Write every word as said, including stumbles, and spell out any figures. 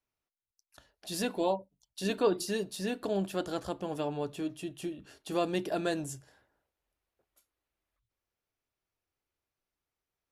Tu sais quoi? Tu sais quoi? Tu sais, tu sais quand tu vas te rattraper envers moi, tu, tu, tu, tu vas make amends.